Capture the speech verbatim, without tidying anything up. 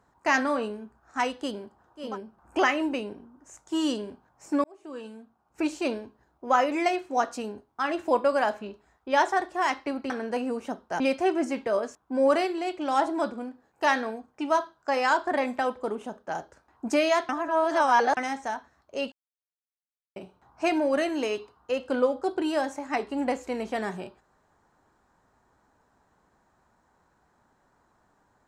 canoeing, hiking, climbing, skiing, snowshoeing, fishing, wildlife watching आणि photography यासारख्या activity आनंद घेऊ शकतात। येथे व्हिजिटर्स मोरेन लेक लॉजमधून कॅनो किंवा कयाक रेंट आउट करू शकतात, जे या तळागाळाजवळ जाण्याचा एक हे मोरेन लेक एक लोकप्रिय असे हायकिंग डेस्टिनेशन आहे।